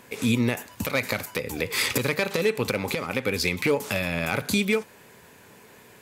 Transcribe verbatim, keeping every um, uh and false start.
in tre cartelle. Le tre cartelle potremmo chiamarle per esempio eh, archivio,